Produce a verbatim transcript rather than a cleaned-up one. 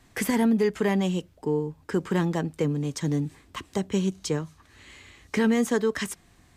그 사람은 늘 불안해했고 그 불안감 때문에 저는 답답해했죠. 그러면서도 가슴